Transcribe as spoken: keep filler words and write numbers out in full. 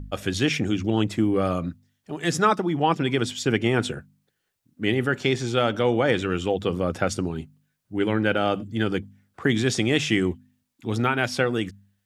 a physician who's willing to, um, it's not that we want them to give a specific answer. Many of our cases uh, go away as a result of uh, testimony. We learned that, uh, you know, the pre-existing issue was not necessarily